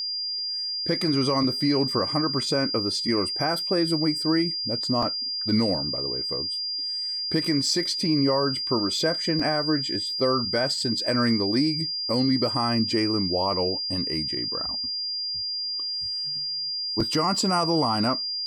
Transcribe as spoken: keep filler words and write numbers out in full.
Pickens was on the field for one hundred percent of the Steelers' pass plays in week three. That's not the norm, by the way, folks. Pickens' sixteen yards per reception average is third best since entering the league, only behind Jalen Waddle and A J Brown. With Johnson out of the lineup,